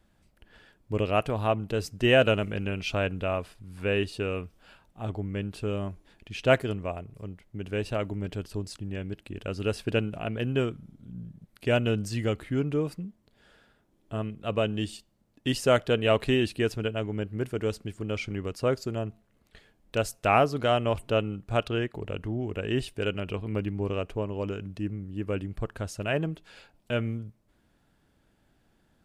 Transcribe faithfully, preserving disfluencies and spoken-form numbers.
Moderator haben, dass der dann am Ende entscheiden darf, welche Argumente die stärkeren waren und mit welcher Argumentationslinie er mitgeht. Also dass wir dann am Ende gerne einen Sieger küren dürfen, ähm, aber nicht, ich sage dann, ja okay, ich gehe jetzt mit deinen Argumenten mit, weil du hast mich wunderschön überzeugt, sondern dass da sogar noch dann Patrick oder du oder ich, wer dann halt auch immer die Moderatorenrolle in dem jeweiligen Podcast dann einnimmt, ähm,